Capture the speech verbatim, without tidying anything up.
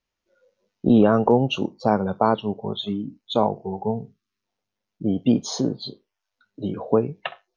义安公主嫁给了八柱国之一赵国公李泌次子李晖。